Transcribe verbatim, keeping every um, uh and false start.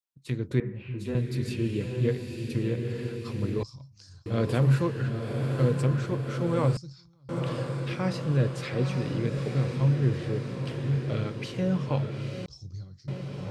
这个对美之间就其实也也就也很不友好。呃，咱们说，呃，咱们说说回奥斯卡，他现在采取的一个投票方式是，呃，偏好投票制。